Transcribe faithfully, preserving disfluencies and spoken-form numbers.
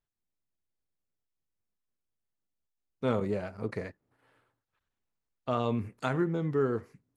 Oh yeah, okay. Um, I remember